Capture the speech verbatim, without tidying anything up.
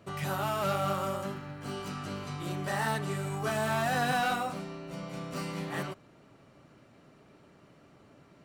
Come, Emmanuel.